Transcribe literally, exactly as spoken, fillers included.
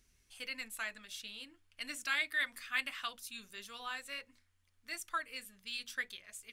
hidden inside the machine. And this diagram kind of helps you visualize it. This part is the trickiest.